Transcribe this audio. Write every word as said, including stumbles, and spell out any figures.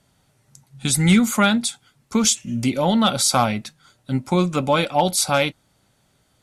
His new friend pushed the owner aside and pulled the boy outside.